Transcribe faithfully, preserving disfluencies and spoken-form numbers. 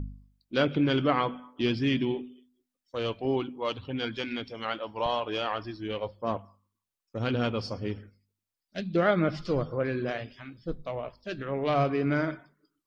لكن البعض يزيد فيقول وأدخلنا الجنة مع الأبرار يا عزيز يا غفار، فهل هذا صحيح؟ الدعاء مفتوح ولله الحمد في الطواف، تدعو الله بما